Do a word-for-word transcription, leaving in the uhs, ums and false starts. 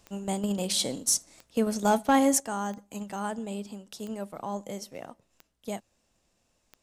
many nations. He was loved by his God, and God made him king over all Israel. Yet